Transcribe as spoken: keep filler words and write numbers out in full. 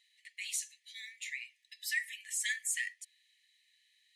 at the base of a palm tree, observing the sunset.